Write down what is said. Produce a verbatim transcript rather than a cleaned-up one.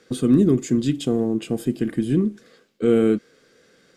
insomnie, donc tu me dis que tu en, tu en fais quelques-unes. Euh,